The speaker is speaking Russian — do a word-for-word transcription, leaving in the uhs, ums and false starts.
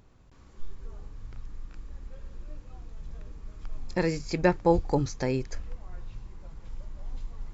ради тебя пауком стоит